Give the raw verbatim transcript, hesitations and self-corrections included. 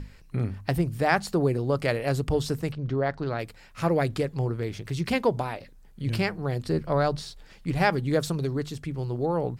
Mm. I think that's the way to look at it, as opposed to thinking directly like, how do I get motivation? Because you can't go buy it. You yeah. can't rent it, or else you'd have it. You have some of the richest people in the world